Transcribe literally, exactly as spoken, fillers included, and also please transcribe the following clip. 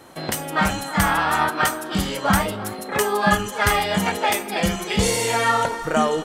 มันสามัคคีไว้รวมใจกันเป็นหนึ่งเดียวเรา